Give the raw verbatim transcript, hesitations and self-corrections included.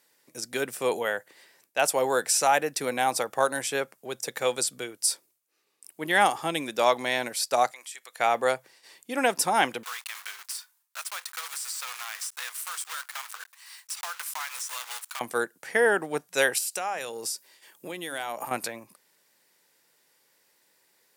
is good footwear. That's why we're excited to announce our partnership with Tecovas Boots. When you're out hunting the Dogman or stalking Chupacabra, you don't have time to break in boots. That's why Tecovas is so nice. They have first wear comfort. It's hard to find this level of comfort paired with their styles when you're out hunting.